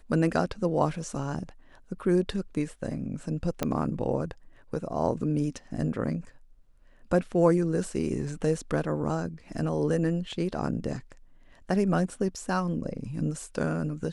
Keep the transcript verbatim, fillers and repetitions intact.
When they got to the waterside, the crew took these things and put them on board, with all the meat and drink. But for Ulysses they spread a rug and a linen sheet on deck, that he might sleep soundly in the stern of the